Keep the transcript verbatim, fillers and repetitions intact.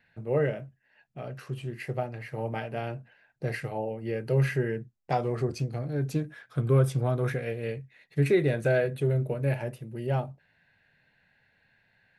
很多人，呃，出去吃饭的时候买单的时候，也都是大多数情况，呃，经很多情况都是 A A。其实这一点在就跟国内还挺不一样。